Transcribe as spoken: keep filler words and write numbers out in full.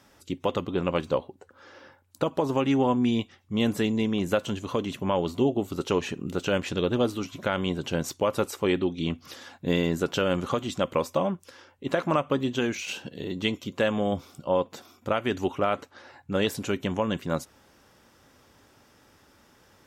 po to, by generować dochód. To pozwoliło mi między innymi zacząć wychodzić pomału z długów, zaczęło się, zacząłem się dogadywać z dłużnikami, zacząłem spłacać swoje długi, yy, zacząłem wychodzić na prosto i tak można powiedzieć, że już yy, dzięki temu od prawie dwóch lat no jestem człowiekiem wolnym finansowo.